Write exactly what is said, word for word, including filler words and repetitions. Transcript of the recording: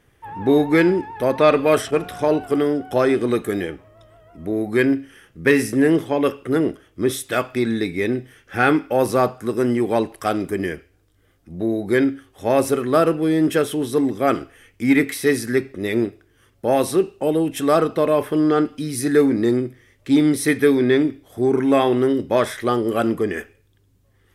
Bugün Tatar-Başkırt halkının qaygılı günü. Bugün bizning xalqning müstaqilligin hem azadlığın yuğaltkan günü. Bugün hazırlar boyunca suzulgan iriksizlikning, basıp aluvchilar tarafından izilewning, kimsidewning, hurlawning başlangan günü.